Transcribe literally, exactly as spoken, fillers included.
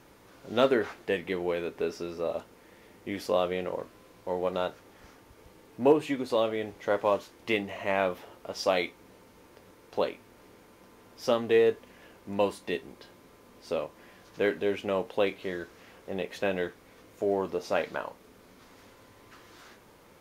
another dead giveaway that this is uh, Yugoslavian or, or whatnot. Most Yugoslavian tripods didn't have a sight plate. Some did, most didn't. So there, there's no plate here, an extender for the sight mount.